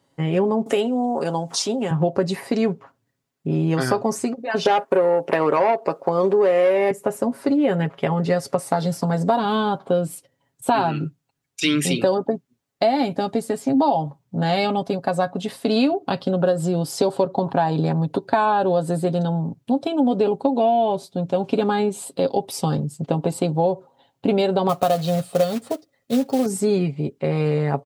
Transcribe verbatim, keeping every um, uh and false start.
Eu não tenho, eu não tinha roupa de frio. E eu ah. só consigo viajar para a Europa quando é estação fria, né? Porque é onde as passagens são mais baratas, sabe? Uhum. Sim, sim. Então eu, é, então eu pensei assim, bom, né? Eu não tenho casaco de frio. Aqui no Brasil, se eu for comprar, ele é muito caro. Às vezes ele não, não tem no modelo que eu gosto. Então eu queria mais é, opções. Então eu pensei, vou primeiro dar uma paradinha em Frankfurt. Inclusive, é,